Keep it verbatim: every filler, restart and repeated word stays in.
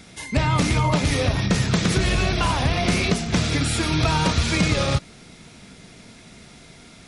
Now you're here, driven by hate, consumed by fear.